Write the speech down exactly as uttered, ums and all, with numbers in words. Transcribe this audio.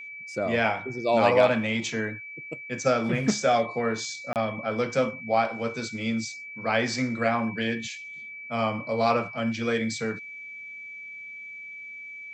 So yeah, this is all not I got. A lot of nature. It's a link style course. Um, I looked up what, what this means. Rising ground ridge, um, a lot of undulating surface.